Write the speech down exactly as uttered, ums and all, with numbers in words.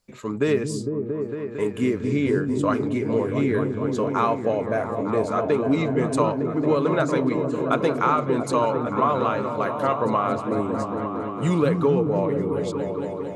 from this and give here so I can get more here, so I'll fall back from this. I think we've been taught, well, let me not say we, I think I've been taught in my life, like compromise means you let go of all yours.